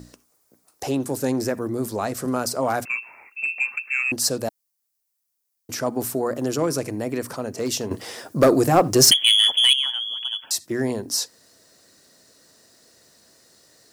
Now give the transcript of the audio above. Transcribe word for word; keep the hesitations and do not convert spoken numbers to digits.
painful things that remove life from us. Oh, I have so that I'm in trouble for it. And there's always like a negative connotation. But without discipline, experience